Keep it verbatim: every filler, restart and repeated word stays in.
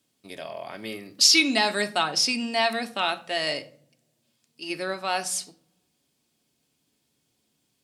it all. I mean... She never thought, she never thought that either of us